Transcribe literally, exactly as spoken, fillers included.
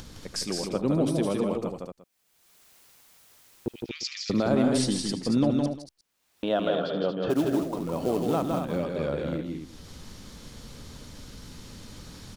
X-låtar, då måste det vara låtar. Det här är musik som på något med mig som jag tror kommer att hålla med öde i